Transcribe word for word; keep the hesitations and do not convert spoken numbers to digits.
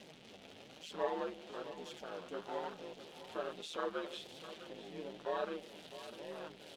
Slowly, let it just kind of dip on, kind of the cervix, and the human body, and